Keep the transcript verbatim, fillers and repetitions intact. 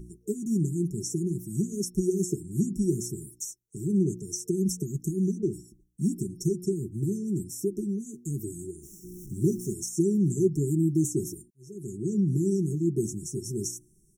eighty-nine percent off U S P S and U P S rates. And with the Stamps dot com mobile app, you can take care of mailing and shipping wherever you are. Make the same no-brainer decision as over one million other businesses with